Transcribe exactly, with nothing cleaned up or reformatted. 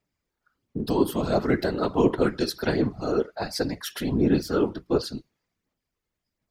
Those who have written about her describe her as an extremely reserved person.